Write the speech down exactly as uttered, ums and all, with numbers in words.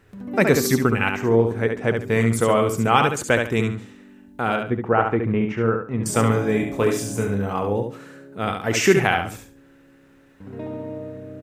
like a supernatural type of thing. So I was not expecting uh, the graphic nature in some of the places in the novel. Uh, I should have.